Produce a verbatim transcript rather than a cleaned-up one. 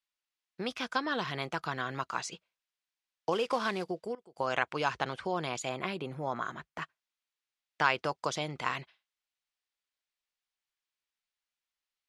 Mikä kamala hänen takanaan makasi? Olikohan joku kulkukoira pujahtanut huoneeseen äidin huomaamatta? Tai tokko sentään.